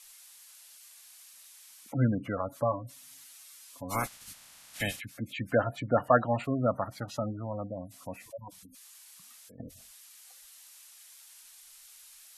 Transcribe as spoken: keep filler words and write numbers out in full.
Oui, mais tu rates pas. Hein. Ouais. Okay. Tu, tu, perds, tu perds pas grand-chose à partir cinq jours là-bas, hein, franchement. C'est...